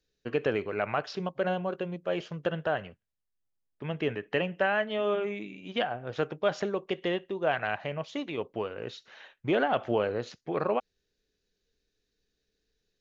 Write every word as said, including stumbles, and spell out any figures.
¿Qué te digo? La máxima pena de muerte en mi país son treinta años. ¿Tú me entiendes? Treinta años y, y ya. O sea, tú puedes hacer lo que te dé tu gana. Genocidio puedes. Violar puedes. pu- Robar